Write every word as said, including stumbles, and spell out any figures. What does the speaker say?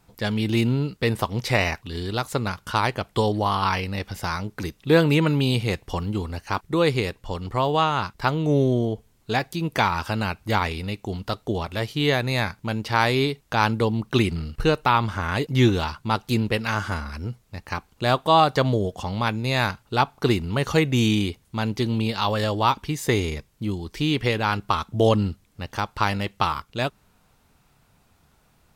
จะมีลิ้นเป็นสองแฉกหรือลักษณะคล้ายกับตัว Y ในภาษาอังกฤษเรื่องนี้มันมีเหตุผลอยู่นะครับด้วยเหตุผลเพราะว่าทั้งงูและกิ้งก่าขนาดใหญ่ในกลุ่มตะกรวดและเหี้ยเนี่ยมันใช้การดมกลิ่นเพื่อตามหาเหยื่อมากินเป็นอาหารนะครับแล้วก็จมูกของมันเนี่ยรับกลิ่นไม่ค่อยดีมันจึงมีอวัยวะพิเศษอยู่ที่เพดานปากบนนะครับภายในปากแล้ว